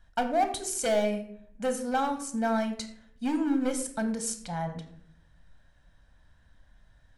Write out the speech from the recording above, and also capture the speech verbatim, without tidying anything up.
I want to say this last night you misunderstand.